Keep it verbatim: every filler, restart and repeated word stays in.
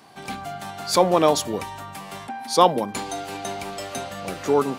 Someone else would. Someone like Jordan